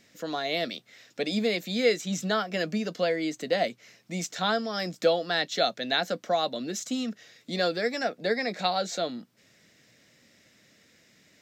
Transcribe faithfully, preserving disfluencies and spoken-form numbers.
from Miami. But even if he is, he's not going to be the player he is today. These timelines don't match up, and that's a problem. This team, you know, they're going to they're going to cause some